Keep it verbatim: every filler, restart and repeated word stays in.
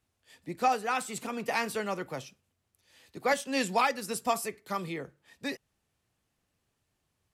Because Rashi is coming to answer another question. The question is, why does this pasuk come here? The,